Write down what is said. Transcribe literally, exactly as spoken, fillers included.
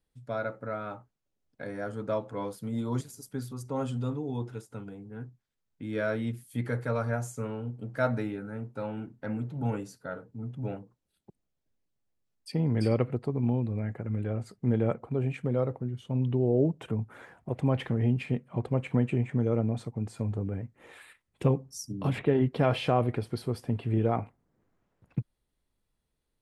para para é, ajudar o próximo. E hoje essas pessoas estão ajudando outras também, né? E aí fica aquela reação em cadeia, né? Então é muito bom isso, cara, muito bom. Sim, melhora para todo mundo, né, cara? Melhora, melhora, quando a gente melhora a condição do outro, automaticamente, automaticamente a gente melhora a nossa condição também. Então, acho Sim. que é aí que é a chave que as pessoas têm que virar.